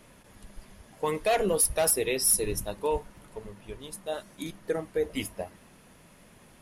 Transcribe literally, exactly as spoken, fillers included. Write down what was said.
Juan Carlos Cáceres se destacó como pianista y trompetista.